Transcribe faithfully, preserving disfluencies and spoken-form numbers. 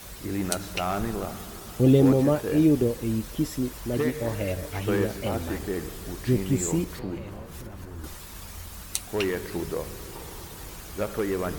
ili nastanila olemo ma iyudo ei Kisii ma ji ohero ahinya en mane? Jo-Kisii ohero. Koje čudo? Zato je